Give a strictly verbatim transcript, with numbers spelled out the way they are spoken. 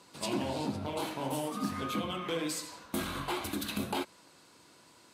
Oh, oh, oh, oh, the drum and bass.